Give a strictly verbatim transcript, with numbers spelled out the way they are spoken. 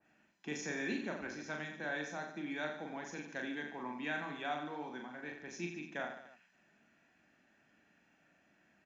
que se dedica precisamente a esa actividad como es el Caribe colombiano, y hablo de manera específica